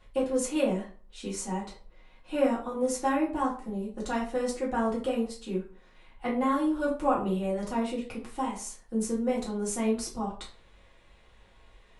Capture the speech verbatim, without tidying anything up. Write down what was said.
"It was here," she said, "here on this very balcony that I first rebelled against you, and now you have brought me here that I should confess and submit on the same spot.